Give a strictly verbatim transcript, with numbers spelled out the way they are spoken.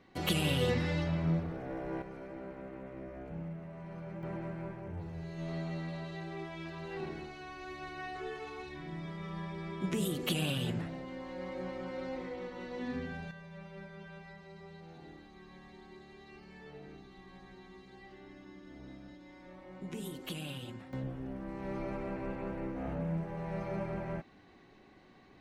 Game. B game. B game.